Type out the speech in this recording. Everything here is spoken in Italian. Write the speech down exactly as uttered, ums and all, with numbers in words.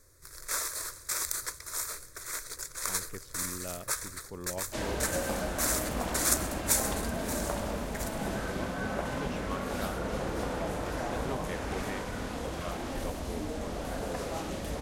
anche sul, sul colloquio. Ci manca, credo che come dopo